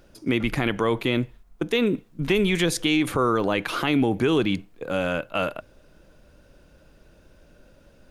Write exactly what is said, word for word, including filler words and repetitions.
maybe kind of broken. But then then you just gave her like high mobility uh, uh